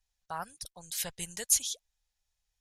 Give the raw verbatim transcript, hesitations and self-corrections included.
Band und verbindet sich